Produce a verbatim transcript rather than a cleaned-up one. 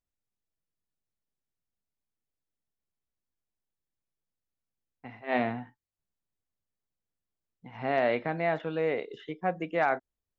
হ্যাঁ, হ্যাঁ, এখানে আসলে শেখার দিকে